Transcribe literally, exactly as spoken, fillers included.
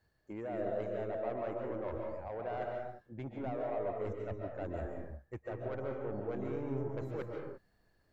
actividad de la isla de La Palma y que, bueno, ahora vinculado a lo que es la Vulcania. Este acuerdo con Vueling se fue.